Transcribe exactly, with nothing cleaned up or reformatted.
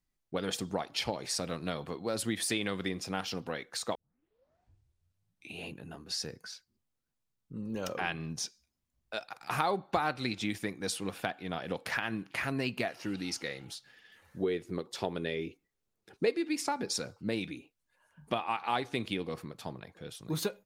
Whether it's the right choice, I don't know. But as we've seen over the international break, Scott, he ain't a number six. No. And uh, how badly do you think this will affect United, or can can they get through these games with McTominay? Maybe it'd be Sabitzer, maybe. But I, I think he'll go for McTominay personally. Well, so